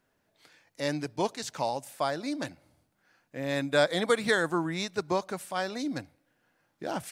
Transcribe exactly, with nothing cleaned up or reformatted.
And the book is called Philemon. And uh, anybody here ever read the book of Philemon? Yeah,